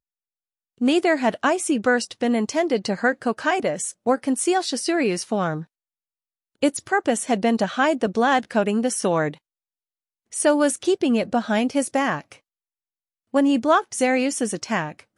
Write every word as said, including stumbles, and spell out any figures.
Neither had Icy Burst been intended to hurt Cocytus or conceal Chasuryu's form. Its purpose had been to hide the blood coating the sword. So was keeping it behind his back. When he blocked Xerius's attack,